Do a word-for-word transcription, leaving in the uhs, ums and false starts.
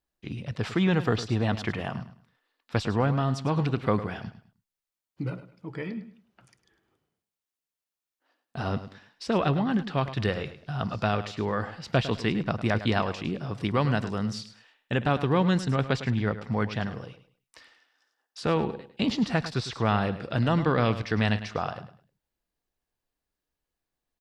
at the Free University of Amsterdam. Professor Roijmans, welcome to the program. Okay. Uh, so I wanted to talk today um, about your specialty, about the archaeology of the Roman Netherlands, and about the Romans in northwestern Europe more generally. So ancient texts describe a number of Germanic tribes.